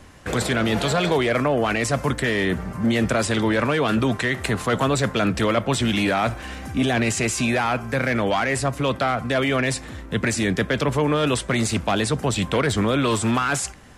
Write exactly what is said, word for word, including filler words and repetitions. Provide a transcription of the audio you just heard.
Cuestionamientos al gobierno, Vanessa, porque mientras el gobierno de Iván Duque, que fue cuando se planteó la posibilidad y la necesidad de renovar esa flota de aviones, el presidente Petro fue uno de los principales opositores, uno de los más